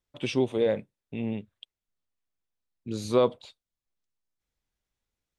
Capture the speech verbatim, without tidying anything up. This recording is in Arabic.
تشوفه يعني. امم. بالظبط.